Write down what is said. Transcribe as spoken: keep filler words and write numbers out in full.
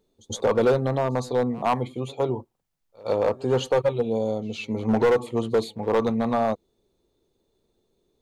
مستقبليا ان انا مثلا اعمل فلوس حلوه. آه، ابتدي اشتغل، آه، مش مش مجرد فلوس بس، مجرد ان انا